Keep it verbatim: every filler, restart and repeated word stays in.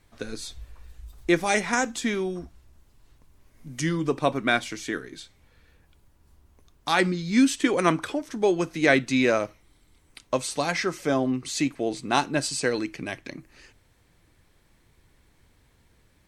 this. If I had to do the Puppet Master series, I'm used to and I'm comfortable with the idea of slasher film sequels not necessarily connecting.